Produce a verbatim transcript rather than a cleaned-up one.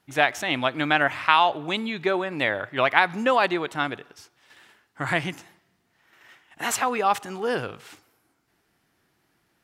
Exact same. Like no matter how, when you go in there, you're like, I have no idea what time it is, right? And that's how we often live.